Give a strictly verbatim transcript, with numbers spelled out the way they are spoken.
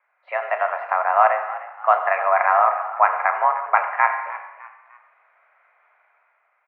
de los restauradores contra el gobernador Juan Ramón Valcárcel.